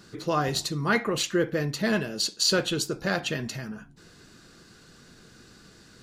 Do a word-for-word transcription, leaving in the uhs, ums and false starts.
applies to microstrip antennas such as the patch antenna.